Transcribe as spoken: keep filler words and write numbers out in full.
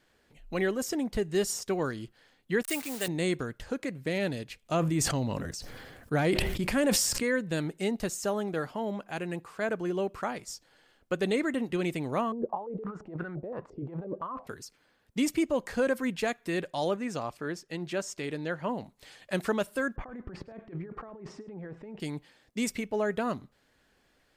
When you're listening to this story, you're thinking the neighbor took advantage of these homeowners, right? He kind of scared them into selling their home at an incredibly low price. But the neighbor didn't do anything wrong. All he did was give them bids. He gave them offers. These people could have rejected all of these offers and just stayed in their home. And from a third-party perspective, you're probably sitting here thinking, these people are dumb.